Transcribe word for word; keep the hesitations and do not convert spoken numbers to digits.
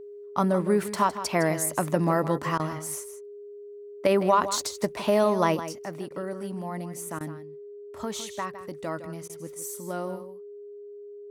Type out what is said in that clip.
on the rooftop terrace of the Marble Palace. They watched the pale light of the early morning sun push back the darkness with slow,